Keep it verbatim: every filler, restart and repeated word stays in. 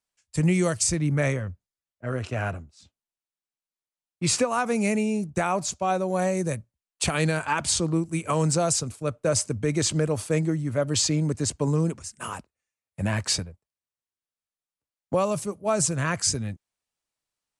to New York City Mayor Eric Adams. You still having any doubts, by the way, that China absolutely owns us and flipped us the biggest middle finger you've ever seen with this balloon? It was not an accident. Well, if it was an accident,